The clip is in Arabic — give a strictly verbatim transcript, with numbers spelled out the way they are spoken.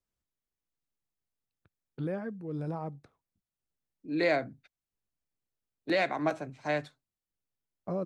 لاعب ولا لعب؟ لعب. لعب عامة في حياته. اه